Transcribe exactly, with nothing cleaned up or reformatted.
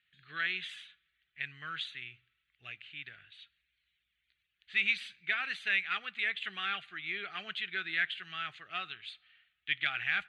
grace and mercy like he does. See, he's, God is saying, I went the extra mile for you. I want you to go the extra mile for others. Did God have